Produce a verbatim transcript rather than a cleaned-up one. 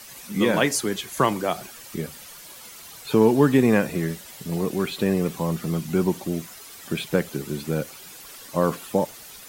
the yeah. light switch from God. Yeah. So what we're getting at here, and what we're standing upon from a biblical perspective, is that our fa-